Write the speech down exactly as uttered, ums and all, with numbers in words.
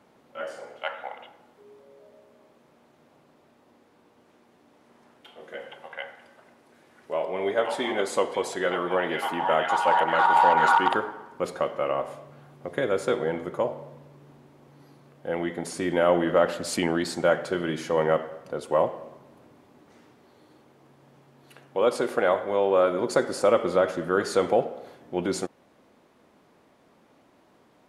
Excellent, excellent. Okay, okay. Well, when we have two units so close together, we're going to get feedback just like a microphone and a speaker. Let's cut that off. Okay, that's it. We ended the call. And we can see now we've actually seen recent activity showing up as well. Well, that's it for now. Well, uh, it looks like the setup is actually very simple. We'll do some